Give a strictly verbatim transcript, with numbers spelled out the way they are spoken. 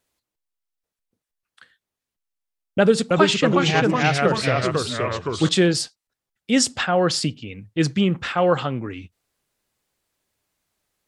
Now, there's a now, question there's a question we have to ask ourselves, ourselves, which is, is power seeking, is being power hungry,